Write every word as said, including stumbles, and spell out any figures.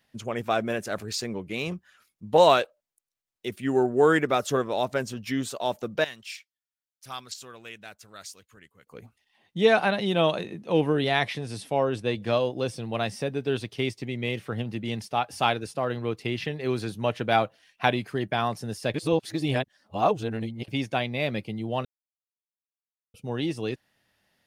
twenty-five minutes every single game. But if you were worried about sort of offensive juice off the bench, Thomas sort of laid that to rest like pretty quickly. Yeah, and you know, overreactions as far as they go. Listen, when I said that there's a case to be made for him to be inside of the starting rotation, it was as much about how do you create balance in the second. So because he had, well, I was in, if he's dynamic and you want it more easily,